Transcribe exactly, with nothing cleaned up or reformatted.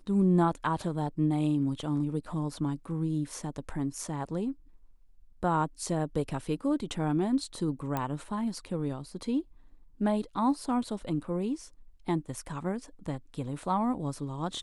"Do not utter that name, which only recalls my grief," said the prince sadly. But uh, Becafico, determined to gratify his curiosity, made all sorts of inquiries, and discovered that Gilliflower was lodged